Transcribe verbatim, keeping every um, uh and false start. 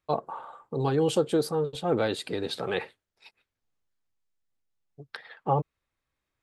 あ、まあ、よん社中さん社は外資系でしたね。あ